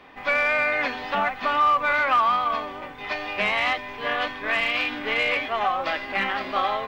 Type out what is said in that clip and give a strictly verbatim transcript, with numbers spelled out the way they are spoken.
First starts overall. Catch the train they call a cannonball.